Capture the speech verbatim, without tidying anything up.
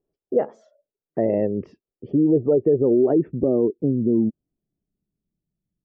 Yes. And he was like, there's a lifeboat in the